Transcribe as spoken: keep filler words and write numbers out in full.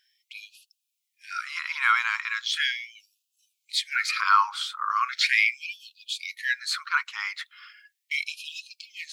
Uh, you, you know, in a, in a zoo, somebody's house, or on a chain, what it looks like, or in some kind of cage. If you look at the ones